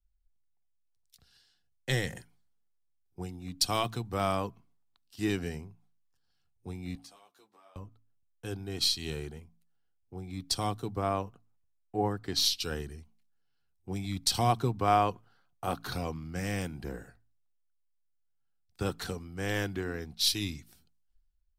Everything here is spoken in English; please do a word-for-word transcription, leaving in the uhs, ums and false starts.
And when you talk about giving, when you talk about initiating, when you talk about orchestrating, when you talk about a commander, the commander in chief